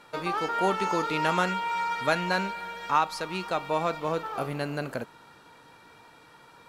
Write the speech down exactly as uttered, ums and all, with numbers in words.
सभी को कोटि कोटि नमन वंदन, आप सभी का बहुत बहुत अभिनंदन करते।